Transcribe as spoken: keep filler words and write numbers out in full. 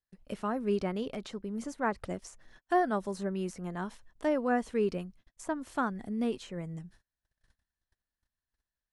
If I read any, it shall be Missus Radcliffe's. Her novels are amusing enough. They are worth reading. Some fun and nature in them.